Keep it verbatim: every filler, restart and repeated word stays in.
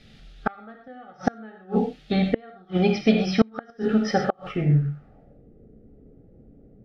Armateur à Saint-Malo, il perd dans une expédition presque toute sa fortune.